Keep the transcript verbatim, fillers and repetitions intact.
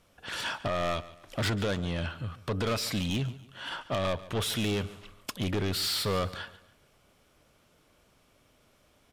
ожидания подросли после игры с